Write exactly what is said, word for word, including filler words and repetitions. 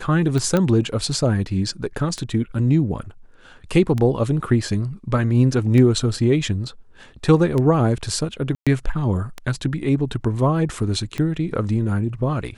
kind of assemblage of societies that constitute a new one, capable of increasing, by means of new associations, till they arrive to such a degree of power as to be able to provide for the security of the united body.